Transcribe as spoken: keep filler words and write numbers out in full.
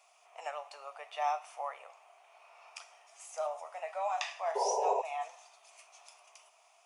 and it'll do a good job for you. So we're going to go on to our snowman.